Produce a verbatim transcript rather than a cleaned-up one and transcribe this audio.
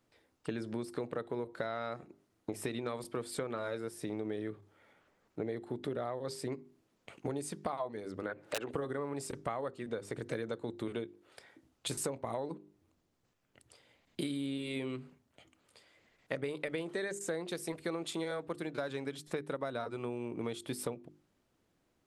que eles buscam para colocar, inserir novos profissionais, assim, no meio, no meio cultural, assim, municipal mesmo, né? É de um programa municipal aqui da Secretaria da Cultura de São Paulo. E é bem, é bem interessante, assim, porque eu não tinha a oportunidade ainda de ter trabalhado num, numa instituição